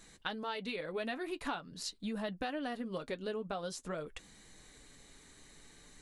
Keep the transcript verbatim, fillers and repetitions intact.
And my dear, whenever he comes, you had better let him look at little Bella's throat.